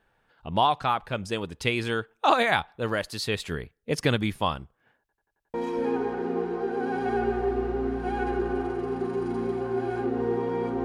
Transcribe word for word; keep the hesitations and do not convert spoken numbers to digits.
A mall cop comes in with a taser. Oh yeah, the rest is history. It's going to be fun.